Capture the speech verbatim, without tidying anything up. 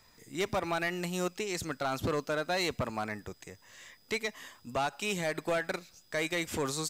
ये परमानेंट नहीं होती, इसमें ट्रांसफ़र होता रहता है, ये परमानेंट होती है, ठीक है। बाकी हेडक्वार्टर कई कई फोर्सेस